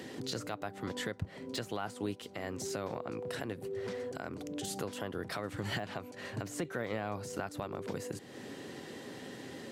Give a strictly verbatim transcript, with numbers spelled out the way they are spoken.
Just got back from a trip just last week, and so I'm kind of um, just still trying to recover from that. I'm, I'm sick right now, so that's why my voice is